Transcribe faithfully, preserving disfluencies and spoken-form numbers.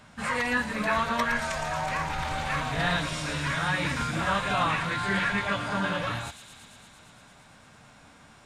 Hands and gun owners. Yes, nice. Knock off. Make sure you pick up some of the